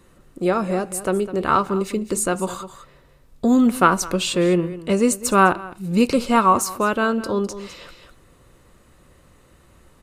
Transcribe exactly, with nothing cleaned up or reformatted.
ja, hört damit nicht auf. Und ich finde das einfach unfassbar schön. Es ist zwar wirklich herausfordernd und